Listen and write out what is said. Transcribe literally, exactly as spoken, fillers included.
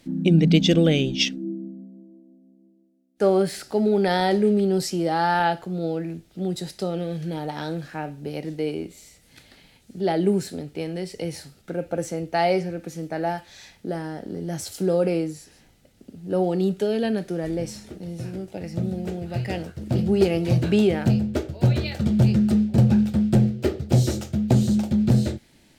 in the digital age. Todo es como una luminosidad, como muchos tonos naranjas, verdes, la luz, ¿me entiendes? Eso, representa eso, representa la, la, las flores, lo bonito de la naturaleza. Eso me parece muy, muy bacano. El bullerengue es vida.